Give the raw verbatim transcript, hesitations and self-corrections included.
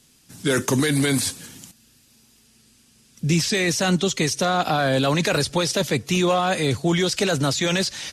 their commitments. Dice Santos que esta, uh, la única respuesta efectiva, eh, Julio, es que las naciones